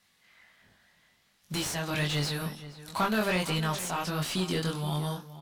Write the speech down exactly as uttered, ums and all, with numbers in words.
Disse allora Gesù: quando avrete innalzato il figlio dell'uomo,